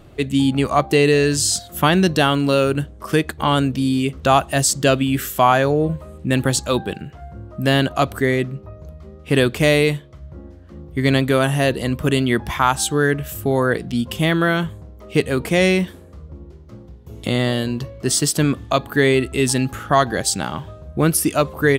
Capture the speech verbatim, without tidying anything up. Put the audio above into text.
The new update is find the download, click on the .sw file, and then press open. Then upgrade, hit OK. You're gonna go ahead and put in your password for the camera, hit OK, and the system upgrade is in progress now. Once the upgrade